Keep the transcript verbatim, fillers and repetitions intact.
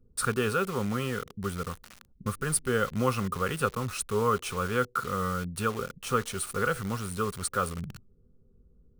Исходя из этого, мы, будь здоров, мы, в принципе, можем говорить о том, что человек, э, делает, человек через фотографию может сделать высказывание.